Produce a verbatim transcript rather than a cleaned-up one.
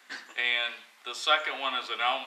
And the second one is an elm